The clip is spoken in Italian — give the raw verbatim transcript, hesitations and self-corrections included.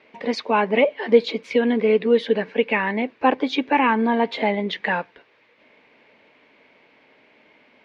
Altre squadre, ad eccezione delle due sudafricane, parteciperanno alla Challenge Cup.